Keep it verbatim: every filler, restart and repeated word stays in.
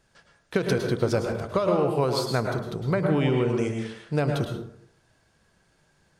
Kötöttük az ebet a karóhoz, nem tudtunk megújulni, nem tudtunk